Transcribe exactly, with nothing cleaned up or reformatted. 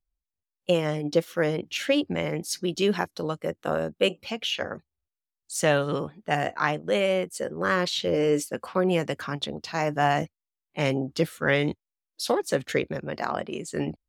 and different treatments, we do have to look at the big picture. So the eyelids and lashes, the cornea, the conjunctiva, and different sorts of treatment modalities. And